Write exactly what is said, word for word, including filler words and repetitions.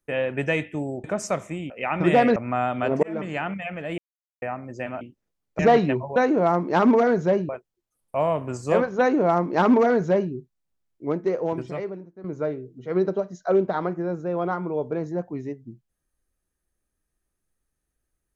بدايته يكسر فيه يا عم. بتعمل طب ما ما انا بقول تعمل لك يا عم، اعمل اي يا عم زي ما تعمل زيه كما هو. زيه يا عم، يا عم واعمل زيه، اه اعمل بالظبط. زيه يا عم، يا عم واعمل زيه. وانت هو مش بالظبط. عيب ان انت تعمل زيه، مش عيب ان انت تروح تساله انت عملت ده ازاي وانا اعمل وربنا يزيدك ويزيدني.